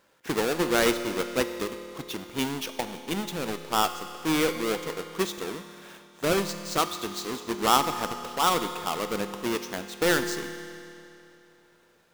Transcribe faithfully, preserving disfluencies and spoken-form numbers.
Should all the rays be reflected which impinge on the internal parts of clear water or crystal, those substances would rather have a cloudy colour than a clear transparency.